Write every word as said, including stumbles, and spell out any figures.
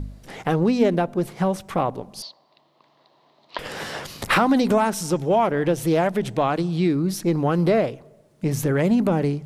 And we end up with health problems. How many glasses of water does the average body use in one day? Is there anybody